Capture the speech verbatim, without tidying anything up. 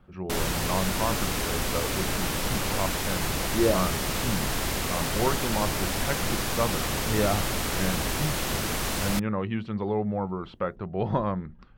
individual non-conference trades, though, which is top ten. Yeah. Um, um, Oregon lost to Texas Southern. Yeah. And, and, you know, Houston's a little more of a respectable um,